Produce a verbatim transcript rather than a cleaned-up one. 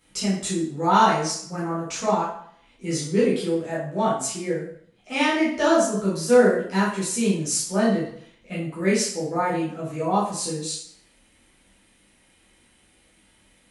attempt to rise when on a trot is ridiculed at once here, and it does look absurd after seeing the splendid and graceful riding of the officers.